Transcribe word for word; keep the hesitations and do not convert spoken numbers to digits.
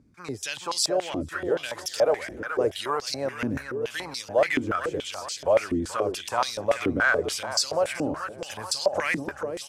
Essential solution for your next getaway, like European linen, premium luggage options, buttery soft Italian leather bags, and so much more. And it's all priced